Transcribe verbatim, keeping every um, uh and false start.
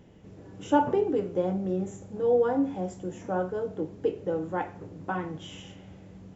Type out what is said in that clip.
shopping with them means no one has to struggle to pick the right bunch